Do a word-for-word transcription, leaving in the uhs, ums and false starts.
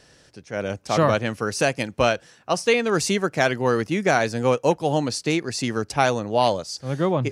to try to talk sure. about him for a second, but I'll stay in the receiver category with you guys and go with Oklahoma State receiver Tylan Wallace. Another good one. He,